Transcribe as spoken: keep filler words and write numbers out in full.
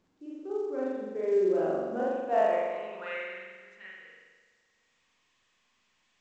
He spoke Russian very well, much better anyway than he